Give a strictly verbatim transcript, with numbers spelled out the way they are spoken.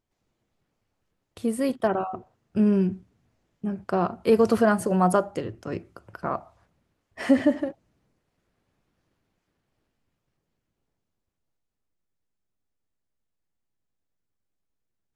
気づいたら、うん、なんか、英語とフランス語混ざってるというか、